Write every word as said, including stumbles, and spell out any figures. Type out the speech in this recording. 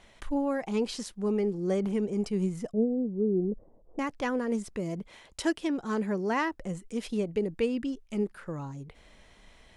Poor, anxious woman led him into his own room, sat down on his bed, took him on her lap as if he had been a baby, and cried.